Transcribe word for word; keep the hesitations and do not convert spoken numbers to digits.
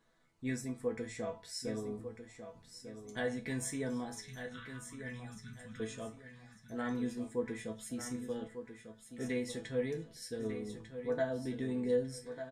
using Photoshop. So, using Photoshop. So as you can see on my screen, as you can see on my screen, Photoshop, and I'm using Photoshop C C for Photoshop today's tutorial. So what I'll be doing is